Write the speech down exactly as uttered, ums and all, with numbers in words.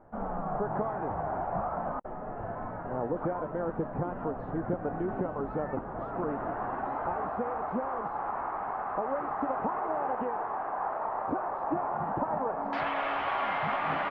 for Carden. Now look out, American Conference. Here come the newcomers on the street. Isaiah Jones, a race to the pylon again. Touchdown, Pirates.